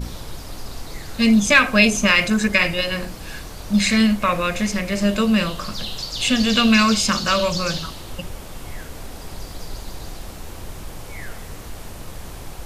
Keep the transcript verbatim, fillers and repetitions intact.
对，你现在回忆起来，就是感觉你生宝宝之前这些都没有考虑，甚至都没有想到过会有这样。